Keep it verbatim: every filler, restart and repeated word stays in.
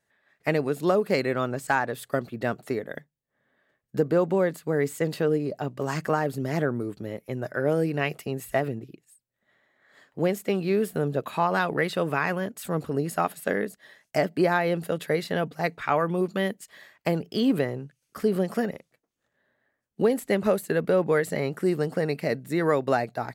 and it was located on the side of Scrumpy Dump Theater. The billboards were essentially a Black Lives Matter movement in the early nineteen seventies. Winston used them to call out racial violence from police officers, F B I infiltration of Black Power movements, and even Cleveland Clinic. Winston posted a billboard saying Cleveland Clinic had zero Black doctors.